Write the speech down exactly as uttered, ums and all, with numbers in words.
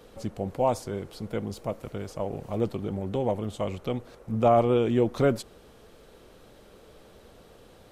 pompoase, suntem în spatele sau alături de Moldova, vrem să o ajutăm, dar eu cred